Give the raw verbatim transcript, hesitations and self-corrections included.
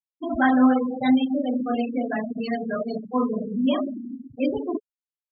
valores que han hecho del Colegio de Bachilleros lo que es hoy en día, ese